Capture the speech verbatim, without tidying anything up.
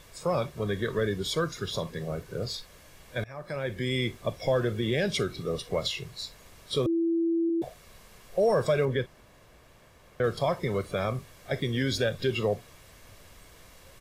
front when they get ready to search for something like this? And how can I be a part of the answer to those questions? So, or if I don't get there talking with them, I can use that digital